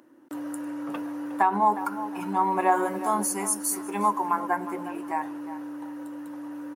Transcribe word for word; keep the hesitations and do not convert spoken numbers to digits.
Tamok es nombrado entonces Supremo Comandante Militar.